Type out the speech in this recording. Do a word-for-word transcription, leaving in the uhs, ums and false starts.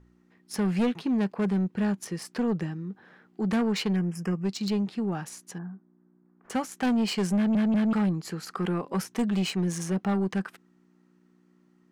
co wielkim nakładem pracy, z trudem udało się nam zdobyć dzięki łasce. Co stanie się z nami na końcu, skoro ostygliśmy z zapału tak